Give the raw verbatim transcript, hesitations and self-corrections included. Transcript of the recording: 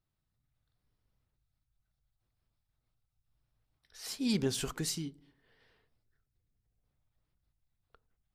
Si, bien sûr que si.